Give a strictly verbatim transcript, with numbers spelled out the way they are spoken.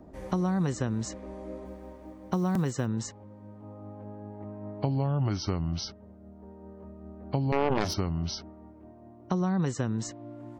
Alarmisms. Alarmisms. Alarmisms. Alarmisms. Alarmisms.